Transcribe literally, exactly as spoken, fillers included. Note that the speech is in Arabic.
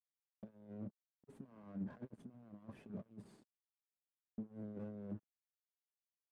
آآ تسمع عن حاجة اسمها ما أعرفش الice و